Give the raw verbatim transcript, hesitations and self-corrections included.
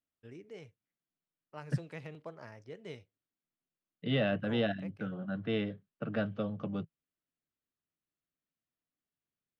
Beli deh, langsung ke handphone aja deh. Iya, tapi ya Komplek itu, ya. nanti tergantung kebut